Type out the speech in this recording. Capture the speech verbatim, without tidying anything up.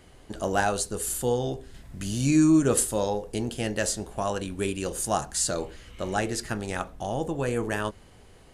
allows the full, beautiful incandescent quality radial flux. So the light is coming out all the way around